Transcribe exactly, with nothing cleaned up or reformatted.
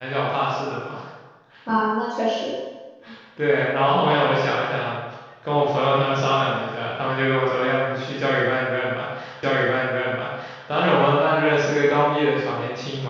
很脚踏实的嘛。啊，那确实。对，然后后面我想了想，跟我朋友他们商量了一下，他们就跟我说，要不你去交给班主任吧，交给班主任吧。当时我们班主任是个刚毕业的小年轻嘛，